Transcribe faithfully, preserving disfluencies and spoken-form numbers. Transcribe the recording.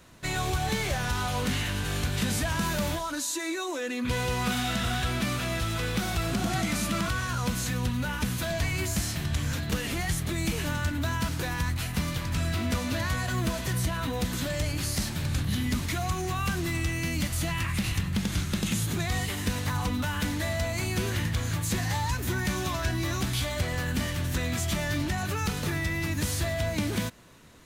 See you anymore. Well, you smile to my face, but it's behind my back. No matter what the time or place, you go on the attack. You spit out my name to everyone you can. Things can never be the same.